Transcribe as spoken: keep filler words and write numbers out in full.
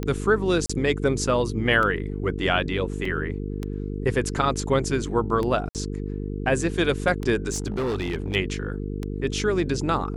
The frivolous make themselves merry with the ideal theory, if its consequences were burlesque, as if it affected the stability of nature. It surely does not.